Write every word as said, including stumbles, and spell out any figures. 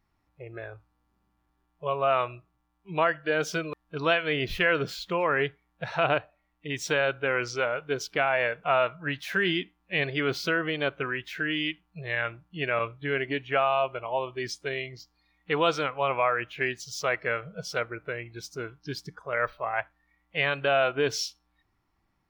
Amen. Well, um, Mark Denson let me share the story. Uh, he said there was uh, this guy at a retreat, and he was serving at the retreat and, you know, doing a good job and all of these things. It wasn't one of our retreats. It's like a, a separate thing, just to just to clarify. And uh, this